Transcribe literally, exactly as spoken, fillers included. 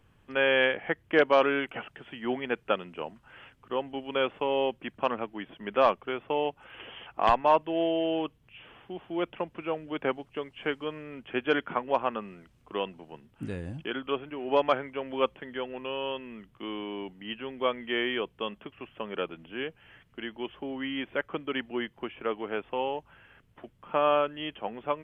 핵 개발을 계속해서 용인했다는 점, 그런 부분에서 비판을 하고 있습니다. 그래서 아마도 추후에 트럼프 정부의 대북 정책은 제재를 강화하는 그런 부분. 네. 예를 들어서 이제 오바마 행정부 같은 경우는 그 미중 관계의 어떤 특수성이라든지, 그리고 소위 세컨더리 보이콧이라고 해서 북한이 정상